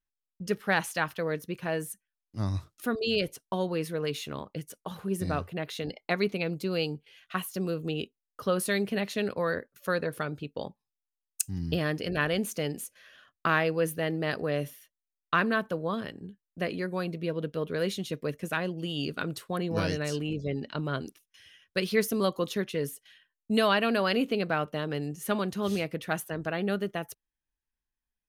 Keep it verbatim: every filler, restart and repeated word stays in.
depressed afterwards because Oh. for me, it's always relational. It's always Yeah. about connection. Everything I'm doing has to move me closer in connection or further from people. Mm. And in that instance, I was then met with, "I'm not the one that you're going to be able to build relationship with 'cause I leave. I'm twenty-one and I Right. leave in a month. But here's some local churches." No, I don't know anything about them, and someone told me I could trust them, but I know that that's